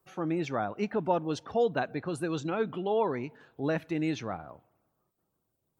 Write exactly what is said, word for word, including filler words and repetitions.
from Israel. Ichabod was called that because there was no glory left in Israel.